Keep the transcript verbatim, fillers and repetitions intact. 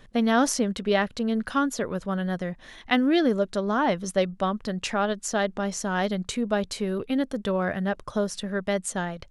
They now seemed to be acting in concert with one another, and really looked alive as they bumped and trotted side by side and two by two in at the door and up close to her bedside.